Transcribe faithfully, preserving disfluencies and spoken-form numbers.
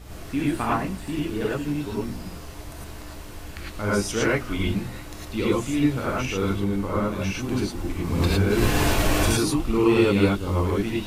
Viel fein, viel eher für die Kunden. Als Drag Queen, die auf vielen Veranstaltungen vor allem ein schwules Publikum enthält, versucht Gloria Bianca häufig,